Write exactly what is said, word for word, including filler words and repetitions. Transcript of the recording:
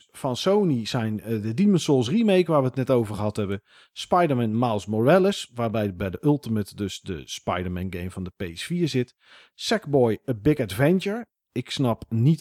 van Sony zijn uh, de Demon's Souls remake, waar we het net over gehad hebben. Spider-Man Miles Morales, waarbij bij de Ultimate dus de Spider-Man game van de P S vier zit. Sackboy A Big Adventure. Ik snap niet